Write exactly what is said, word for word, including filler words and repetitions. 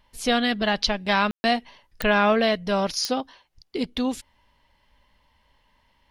Braccia-gambe, crawl e dorso e tuffi